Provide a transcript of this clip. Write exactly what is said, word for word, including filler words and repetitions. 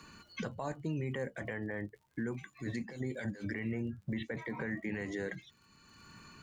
The parking meter attendant looked quizzically at the grinning, bespectacled teenager.